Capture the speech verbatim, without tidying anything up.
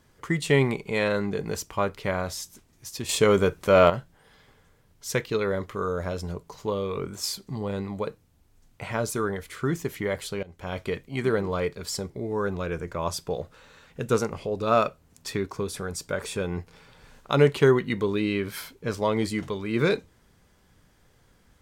preaching and in this podcast is to show that the secular emperor has no clothes, when what has the ring of truth, if you actually unpack it, either in light of simple or in light of the gospel, it doesn't hold up to closer inspection. I don't care what you believe, as long as you believe it.